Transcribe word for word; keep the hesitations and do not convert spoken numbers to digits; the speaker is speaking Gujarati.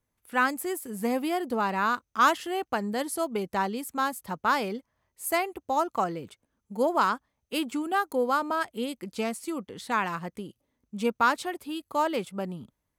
ફ્રાન્સિસ ઝેવિયર દ્વારા આશરે પંદરસો બેતાલીસમાં સ્થપાયેલ સેન્ટ પોલ કોલેજ, ગોવા એ જૂના ગોવામાં એક જેસ્યુટ શાળા હતી, જે પાછળથી કોલેજ બની.